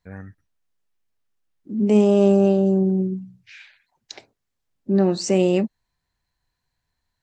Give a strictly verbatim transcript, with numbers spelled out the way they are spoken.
Gran- De, no sé,